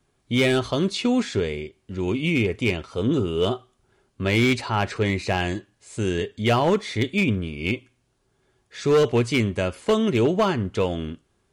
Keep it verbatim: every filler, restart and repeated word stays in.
眼横秋水，如月殿横额，眉插春山，似瑶池玉女。说不尽的风流万种，